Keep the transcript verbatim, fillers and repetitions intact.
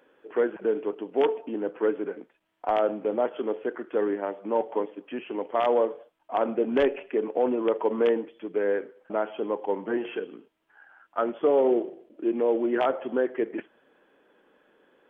president or to vote in a president. And the National Secretary has no constitutional powers, and the N E C can only recommend to the National Convention. And so, you know, we had to make a decision